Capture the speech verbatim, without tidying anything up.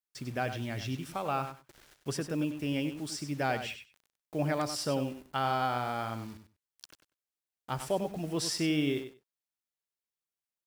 impulsividade em agir e falar. Você também tem a impulsividade com relação à a, a forma como você